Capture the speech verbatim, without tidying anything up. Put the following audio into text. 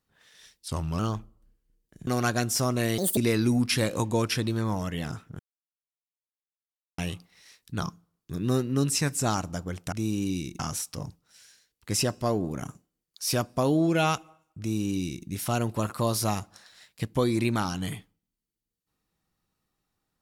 Insomma, no? Non una canzone in stile luce o gocce di memoria. No, non, non si azzarda quel tasto, perché si ha paura. Si ha paura di, di fare un qualcosa che poi rimane.